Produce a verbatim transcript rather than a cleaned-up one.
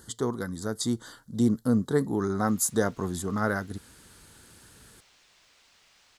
niște organizații din întregul lanț de aprovizionare agricolă.